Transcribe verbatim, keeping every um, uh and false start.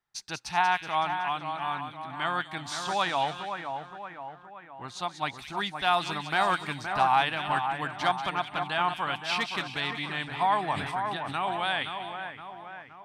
attack on, on, on American soil, where something like three thousand Americans died, and we're, we're jumping up and down for a chicken baby named Harlem. No way.